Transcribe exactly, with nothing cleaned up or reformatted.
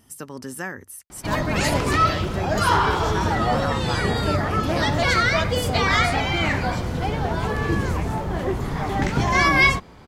desserts. Start by thirty-three percent